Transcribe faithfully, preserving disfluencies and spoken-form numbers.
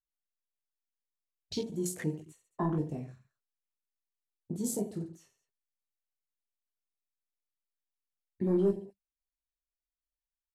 Peak District, Angleterre. dix-sept août. Le lieu